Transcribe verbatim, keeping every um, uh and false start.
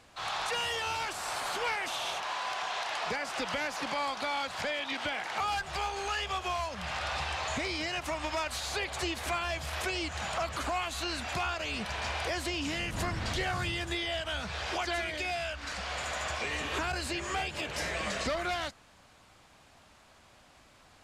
J R Swish! That's the basketball gods paying you back. Unbelievable! He hit it from about sixty-five feet across his body as he hit it from Gary, Indiana. Watch Damn. it again. How does he make it? Don't ask.